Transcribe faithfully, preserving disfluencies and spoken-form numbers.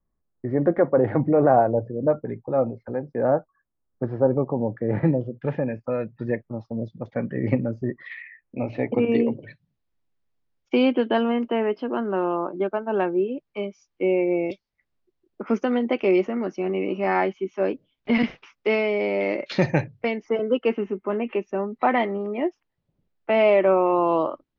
Y siento que, por ejemplo, la, la segunda película donde está la ansiedad, pues es algo como que nosotros en esto pues ya conocemos bastante bien, no sé, no sé contigo, Sí, pues. sí, totalmente. De hecho, cuando yo cuando la vi, este, justamente que vi esa emoción y dije, ay, sí soy, este, pensé en de que se supone que son para niños, pero